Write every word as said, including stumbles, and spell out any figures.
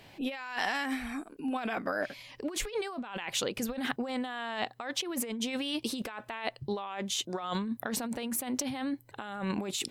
Yeah, uh, whatever. Which we knew about, actually, because when when uh, Archie was in juvie, he got that lodge rum or something sent to him, um, which